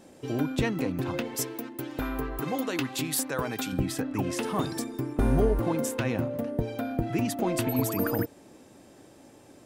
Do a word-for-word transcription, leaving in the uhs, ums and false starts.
or gen game times. The more they reduce their energy use at these times, the more points they earned. These points were used in combat.